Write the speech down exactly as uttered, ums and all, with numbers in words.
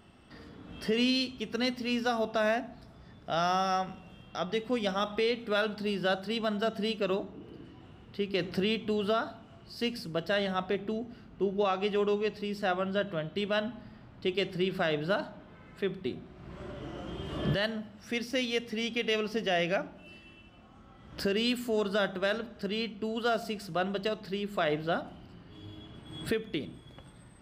Three कितने three ज़ा होता है, आ, अब देखो यहाँ पे ट्वेल्व थ्री ज़ा, थ्री वन ज़ा थ्री करो, ठीक है, थ्री टू ज़ा सिक्स, बचा यहाँ पे टू, टू को आगे जोड़ोगे, थ्री सेवन ज़ा ट्वेंटी वन, ठीक है, थ्री फाइव ज़ा फिफ्टी। देन फिर से ये थ्री के टेबल से जाएगा, थ्री फोर ज़ा ट्वेल्व, थ्री टू ज़ा सिक्स, वन बचा, थ्री फाइव ज़ा फिफ्टीन।